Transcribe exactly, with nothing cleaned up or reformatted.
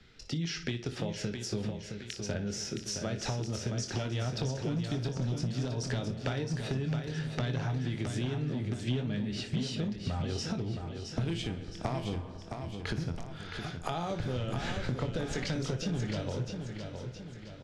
Die späte Fortsetzung seines zweitausender Films Gladiator, und wir widmen uns in dieser Ausgabe beiden Filmen. Beide haben wir gesehen, und mit wir meine ich mich und Marius. Hallo. Hallöchen. Ave. Ave. Christian. Ave. Kommt da jetzt der kleine Latino-Segler raus?